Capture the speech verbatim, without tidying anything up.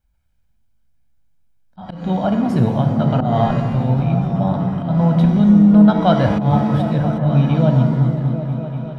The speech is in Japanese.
あ、えっと、ありますよ。あ、だから、えっと、今、あの、自分の中で把握してる限りは、日本